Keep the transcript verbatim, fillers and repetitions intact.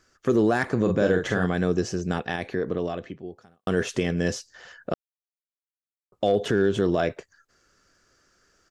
for the lack of a better term, I know this is not accurate, but a lot of people will kind of understand this. Uh, altars or like